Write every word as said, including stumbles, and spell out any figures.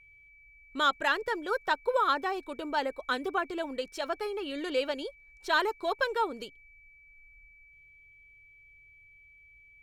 మా ప్రాంతంలో తక్కువ ఆదాయ కుటుంబాలకు అందుబాటులో ఉండే చవకైన ఇళ్ళు లేవని చాలా కోపంగా ఉంది.